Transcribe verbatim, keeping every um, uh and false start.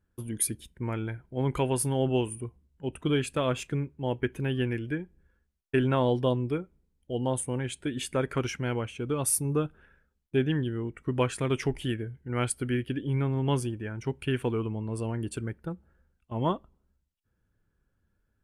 yüksek ihtimalle. Onun kafasını o bozdu. Utku da işte aşkın muhabbetine yenildi. Eline aldandı. Ondan sonra işte işler karışmaya başladı. Aslında dediğim gibi Utku başlarda çok iyiydi. Üniversite bir ikide inanılmaz iyiydi yani. Çok keyif alıyordum onunla zaman geçirmekten. Ama